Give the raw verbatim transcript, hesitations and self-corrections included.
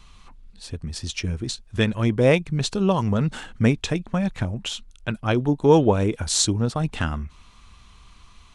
said Missus Jervis. "Then I beg Mister Longman may take my accounts, and I will go away as soon as I can."